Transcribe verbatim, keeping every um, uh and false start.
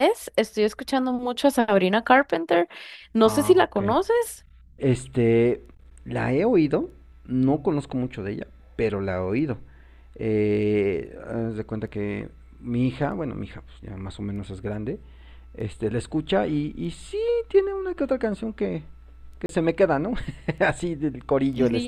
Es, estoy escuchando mucho a Sabrina Carpenter. No sé si Ah, la ok. conoces. Este, la he oído, no conozco mucho de ella, pero la he oído. Eh, haz de cuenta que mi hija, bueno, mi hija pues ya más o menos es grande, este, la escucha y, y sí tiene una que otra canción que, que se me queda, ¿no? Así del corillo, el Sí,